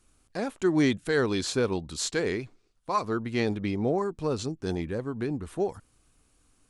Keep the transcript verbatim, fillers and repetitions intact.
After we'd fairly settled to stay, Father began to be more pleasant than he'd ever been before.